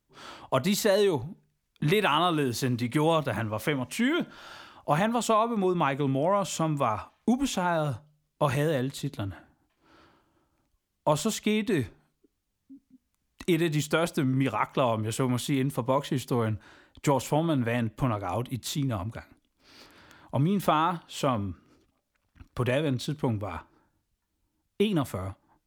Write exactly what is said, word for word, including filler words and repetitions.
Og de sad jo lidt anderledes, end de gjorde, da han var femogtyve. Og han var så oppe mod Michael Moorer, som var ubesejret og havde alle titlerne. Og så skete et af de største mirakler, om jeg så må sige, inden for boksehistorien. George Foreman vandt på knockout i tiende omgang. Og min far, som på daværende tidspunkt var enogfyrre,